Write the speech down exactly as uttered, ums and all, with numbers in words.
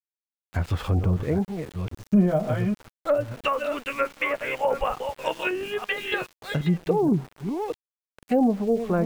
Het was gewoon doodeng. Ja, uh, dan moeten we meer Europa. Of we minder. Dat is dood. Helemaal verongelijk.